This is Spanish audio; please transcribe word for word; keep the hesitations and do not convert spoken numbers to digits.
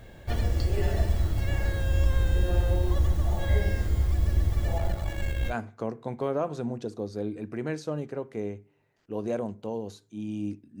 Ah, cor- concordamos en muchas cosas. El, el primer Sony creo que lo odiaron todos y